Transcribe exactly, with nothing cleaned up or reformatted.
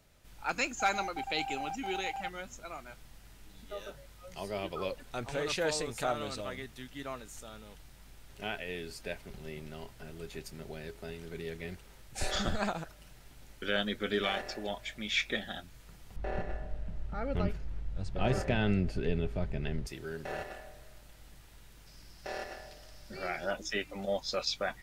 I think Sign might be faking. Was he really at cameras? I don't know. Yeah. I'll go have a look. I'm pretty sure I've seen cameras on. If I get Dookied on his Sign up. That is definitely not a legitimate way of playing the video game. Would anybody like to watch me scan? I would like. I scanned in a fucking empty room. Right, that's even more suspect.